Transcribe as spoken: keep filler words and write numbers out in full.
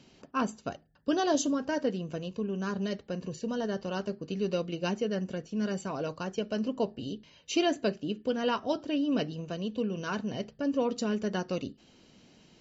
Astfel, până la jumătate din venitul lunar net pentru sumele datorate cu titlu de obligație de întreținere sau alocație pentru copii și respectiv până la o treime din venitul lunar net pentru orice alte datorii.